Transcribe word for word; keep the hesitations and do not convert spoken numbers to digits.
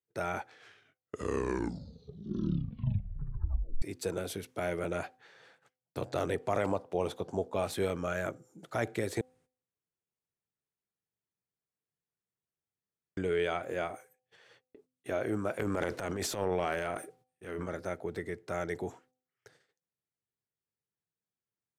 Tää itsenäisyyspäivänä tota, niin paremmat puoliskot mukaan syömään ja kaikkea siinä ja, ja, ja ymmärretään missä ollaan ja, ja ymmärretään kuitenkin tämä niinku